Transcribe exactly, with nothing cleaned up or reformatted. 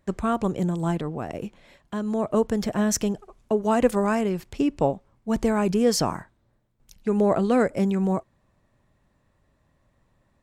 the problem in a lighter way. I'm more open to asking a wider variety of people what their ideas are. You're more alert and you're more